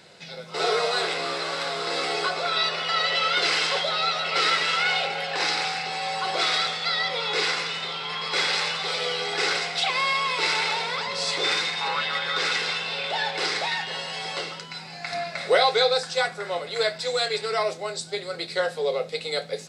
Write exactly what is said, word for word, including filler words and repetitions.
Well, Bill, let's chat for a moment. You have two Emmys, no dollars, one spin. You want to be careful about picking up a